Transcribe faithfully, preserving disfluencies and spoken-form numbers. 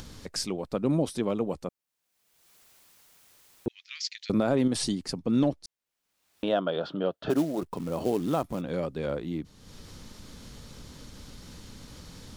låtar, då måste det vara låtar. Det här är musik som på något sätt är mig, som jag tror kommer att hålla på en öde i